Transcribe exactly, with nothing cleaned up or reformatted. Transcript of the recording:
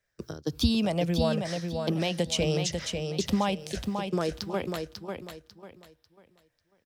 uh, the team and the everyone, team and everyone and make the change, make the change. It might, it might, it might work. Might work. Might work.